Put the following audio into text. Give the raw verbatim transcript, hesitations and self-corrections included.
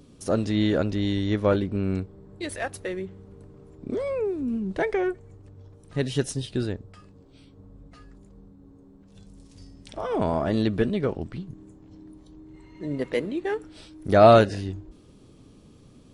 an die, an die jeweiligen... Hier ist Erzbaby. Mm, danke. Hätte ich jetzt nicht gesehen. Oh, ein lebendiger Rubin. Ein lebendiger? Ja, die...